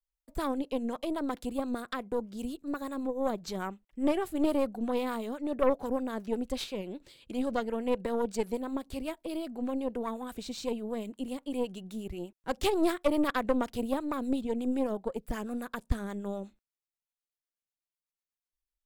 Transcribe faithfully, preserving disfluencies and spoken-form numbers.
taoni ino ina makiria ma andu ngiri magana mugwanja. Nairobi nĩ ĩrĩ ngumo yayo nĩ ũndũ wa gũkorwo na thiomi ta Sheng iria ihũthagĩrwo nĩ mbeũ njĩthĩ, na makĩria ĩrĩ ngumo nĩ ũndũ wa wabici cia U N iria irĩ Gigiri. Kenya ĩrĩ na andũ makĩria ma mirioni mĩrongo ĩtano na atano.